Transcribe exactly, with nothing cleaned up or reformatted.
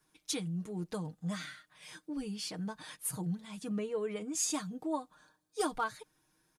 真不懂啊，为什么从来就没有人想过要把黑